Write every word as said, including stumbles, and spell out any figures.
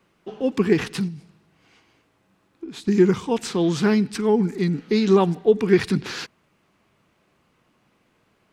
oprichten. Dus de Heere God zal zijn troon in Elam oprichten.